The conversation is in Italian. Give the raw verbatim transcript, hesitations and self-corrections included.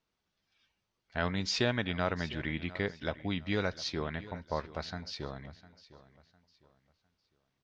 È un insieme di norme giuridiche la cui violazione comporta sanzioni.